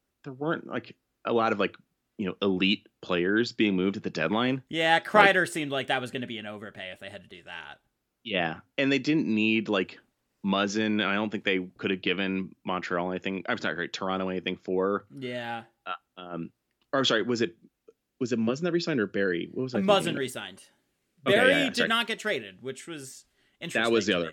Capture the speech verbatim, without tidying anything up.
there weren't like a lot of like, you know, elite players being moved at the deadline. Yeah, Kreider like, seemed like that was going to be an overpay if they had to do that. Yeah, and they didn't need like Muzzin. I don't think they could have given Montreal anything. I'm sorry, Toronto anything for. Yeah. Uh, um, or I'm sorry, was it was it Muzzin that resigned or Barry? What was I Muzzin resigned. Barry okay, yeah, yeah, did not get traded, which was interesting. That was the other.